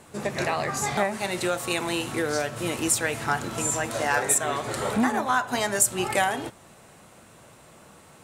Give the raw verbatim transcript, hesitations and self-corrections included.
fifty dollars. Okay. We're going to do a family, your you know, Easter egg hunt and things like that. So not a lot planned this weekend.